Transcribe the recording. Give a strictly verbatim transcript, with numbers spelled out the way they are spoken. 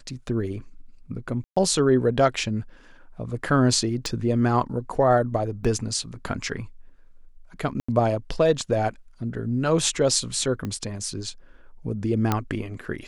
sixty-three, the compulsory reduction of the currency to the amount required by the business of the country, accompanied by a pledge that, under no stress of circumstances, would the amount be increased.